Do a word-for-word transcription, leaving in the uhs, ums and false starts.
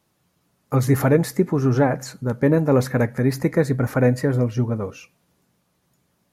Els diferents tipus usats depenen de les característiques i preferències dels jugadors.